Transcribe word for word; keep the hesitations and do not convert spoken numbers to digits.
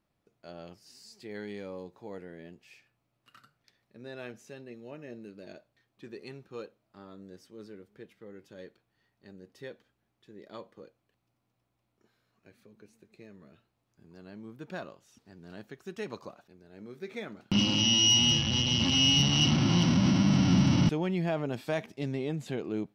a stereo quarter inch. And then I'm sending one end of that to the input on this Wizard of Pitch prototype and the tip to the output. I focus the camera, and then I move the pedals, and then I fix the tablecloth, and then I move the camera. So when you have an effect in the insert loop,